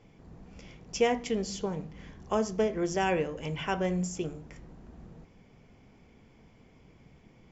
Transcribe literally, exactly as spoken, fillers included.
Chia Choo Suan Osbert Rozario and Harbans Singh